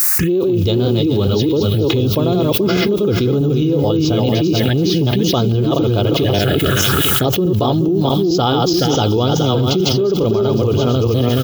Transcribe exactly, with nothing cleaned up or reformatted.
राष्ट्रीय उद्यानाची वनस्पत मुखेलपणान उष्ण कटिबंधीय ओलसाणीची आनी सुकी पानझडी प्रकाराची आसता. तातूंत बांबू, साल, सागवान हांची चड प्रमाणांत भरसण आसता.